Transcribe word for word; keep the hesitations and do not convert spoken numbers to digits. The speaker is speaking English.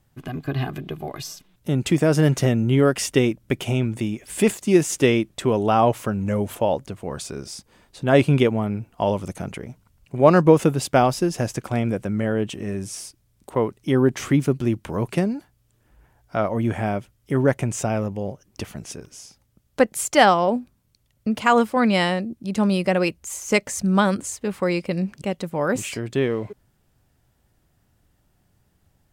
of them could have a divorce. In two thousand ten, New York State became the fiftieth state to allow for no-fault divorces. So now you can get one all over the country. One or both of the spouses has to claim that the marriage is, quote, irretrievably broken, uh, or you have irreconcilable differences. But still, in California, you told me you got to wait six months before you can get divorced. You sure do.